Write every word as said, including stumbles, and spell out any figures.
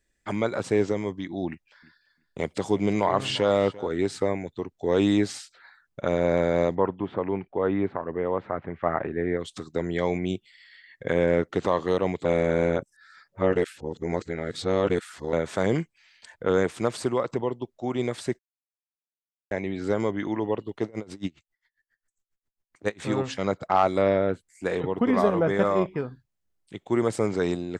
عمال اساسي زي ما بيقول. يعني بتاخد منه عفشة كويسة، موتور كويس، آه برضو صالون كويس، عربية واسعة تنفع عائلية واستخدام يومي، آه قطع غيار متهرف وفي صارف، فاهم. آه في نفس الوقت برضو الكوري نفس الك- يعني زي ما بيقولوا برضو كده نزيه، تلاقي فيه مم. اوبشنات اعلى، تلاقي برضو الكوري زي ماركات العربية. ايه كده؟ الكوري مثلا زي